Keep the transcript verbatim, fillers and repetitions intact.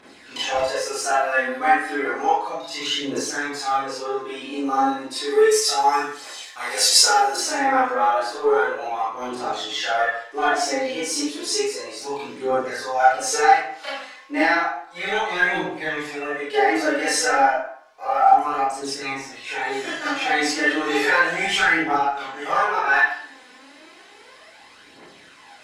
Test on Saturday, we went through a mock competition at the same time as we'll be in London in two weeks' time. I guess we started the same apparatus, all around warm up, one touch and show. Like I said, he hit six for six and he's looking good, that's all I can say. Now, you're not learning going through Olympic Games, I guess uh, I'm not up to the standards of the training, training schedule. We found a new training partner behind my back.